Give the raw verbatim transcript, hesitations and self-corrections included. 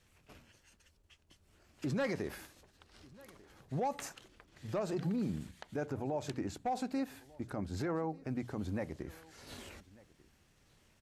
is negative. What does it mean that the velocity is positive, becomes zero, and becomes negative?